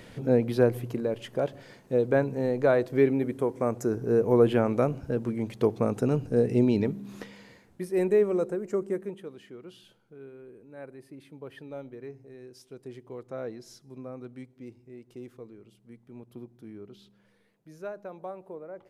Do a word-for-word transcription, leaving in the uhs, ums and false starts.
Güzel fikirler çıkar. Ben gayet verimli bir toplantı olacağından bugünkü toplantının eminim. Biz Endeavor'la tabii çok yakın çalışıyoruz. Neredeyse işin başından beri stratejik ortağıyız. Bundan da büyük bir keyif alıyoruz, büyük bir mutluluk duyuyoruz. Biz zaten banka olarak